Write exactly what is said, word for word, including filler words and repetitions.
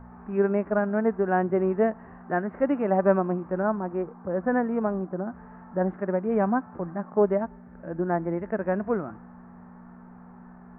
තීරණය කරන්න ඕනේ දුලාංජනීද ධනුෂ්කද කියලා. හැබැයි මම හිතනවා මගේ පර්සනලි මම හිතනවා ධනුෂ්කට වැඩිය යමක් පොඩ්ඩක් හෝ දෙයක් දුලාංජනීට කරගන්න පුළුවන්.